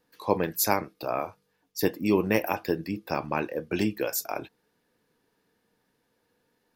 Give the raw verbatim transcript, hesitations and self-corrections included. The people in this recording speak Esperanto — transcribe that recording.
komencanta, sed io neatendita malebligas al